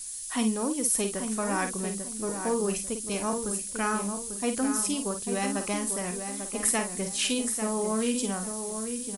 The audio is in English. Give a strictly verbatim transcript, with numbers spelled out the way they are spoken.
I know you say that for argument that you always take the opposite ground. I don't see what you have against her, except that she is so original.